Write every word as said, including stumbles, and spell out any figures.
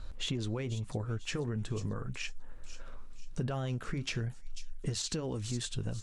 She is waiting for her children to emerge. The dying creature is still of use to them.